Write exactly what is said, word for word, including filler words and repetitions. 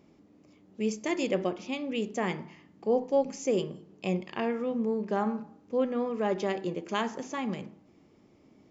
we studied about Henry Tan, Goh Poh Seng and Arumugam Ponnu Rajah in the class assignment